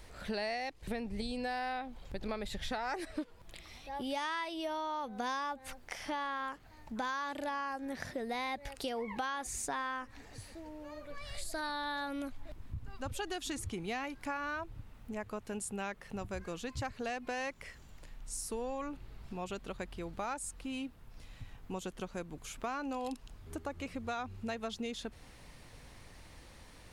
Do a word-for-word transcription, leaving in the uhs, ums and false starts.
Chleb, wędlina, my tu mamy jeszcze chrzan. Jajo, babka, baran, chleb, kiełbasa, sur, chrzan. No przede wszystkim jajka, jako ten znak nowego życia, chlebek, sól, może trochę kiełbaski, może trochę bukszpanu. To takie chyba najważniejsze.